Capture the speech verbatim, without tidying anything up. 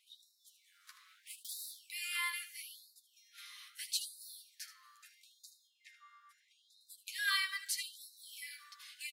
Be anything that you want. Climb into the end.